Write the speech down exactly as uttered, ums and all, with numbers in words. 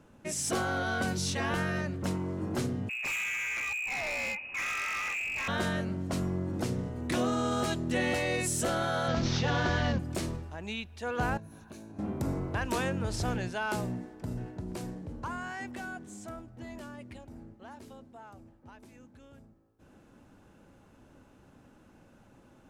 Sunshine. Good day, sunshine. I need to laugh, and when the sun is out, I've got something I can laugh about. I feel good.